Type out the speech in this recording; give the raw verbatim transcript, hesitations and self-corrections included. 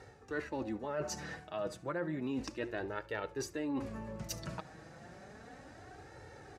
threshold you want. Uh, it's whatever you need to get that knockout. This thing